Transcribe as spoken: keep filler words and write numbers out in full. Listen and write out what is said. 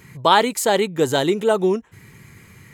बारीक सारीक गजालींक लागून